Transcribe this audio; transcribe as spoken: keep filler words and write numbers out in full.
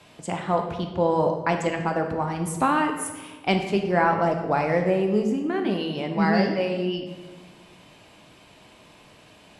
to help people identify their blind spots and figure out, like, why are they losing money and why mm-hmm. are they